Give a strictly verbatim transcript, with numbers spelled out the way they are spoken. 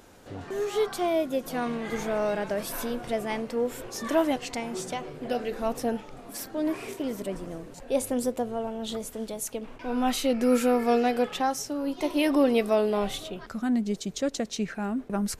Życzę dzieciom dużo radości, prezentów, zdrowia, szczęścia, dobrych ocen, wspólnych chwil z rodziną. Jestem zadowolona, że jestem dzieckiem, bo ma się dużo wolnego czasu i takiej ogólnie wolności. Kochane dzieci, ciocia Cicha Wam